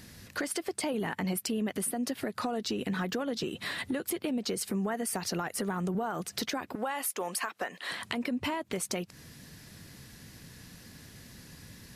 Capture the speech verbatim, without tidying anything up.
Christopher Taylor and his team at the Centre for Ecology and Hydrology looked at images from weather satellites around the world to track where storms happen and compared this data